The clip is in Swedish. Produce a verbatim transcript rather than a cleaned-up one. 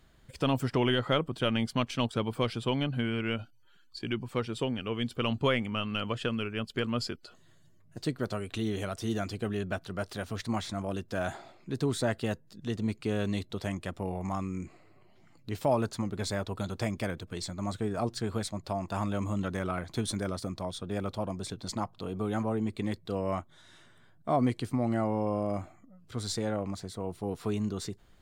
Av förståeliga skäl på träningsmatchen också här på försäsongen. Hur ser du på försäsongen? Då har vi inte spelat om poäng, men vad känner du rent spelmässigt? Jag tycker vi har tagit kliv hela tiden. Jag tycker det har blivit bättre och bättre. Första matcherna var lite, lite osäkerhet, lite mycket nytt att tänka på. Man, det är farligt som man brukar säga att åka inte och tänka ute på isen. Man ska, allt ska ske spontant. Det handlar om hundradelar, tusendelar stundtals. Så det gäller att ta de besluten snabbt. Och i början var det mycket nytt och ja, mycket för många att processera, om man säger så, och få, få in det och sitta.